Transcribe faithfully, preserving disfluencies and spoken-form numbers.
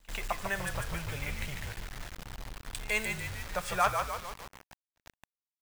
कि अपने मुस्तकबिल के लिए ठीक है। इन तफसीलात